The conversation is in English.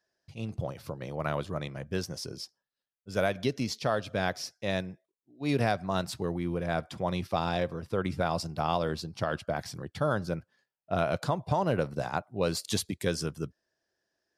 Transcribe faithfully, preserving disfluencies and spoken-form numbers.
pain point for me when I was running my businesses, was that I'd get these chargebacks, and we would have months where we would have twenty-five or thirty thousand dollars in chargebacks and returns. And uh, a component of that was just because of the